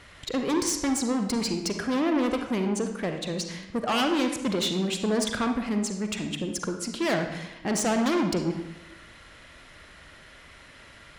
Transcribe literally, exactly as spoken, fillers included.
of indispensable duty to clear away the claims of creditors with all the expedition which the most comprehensive retrenchments could secure, and saw no dignity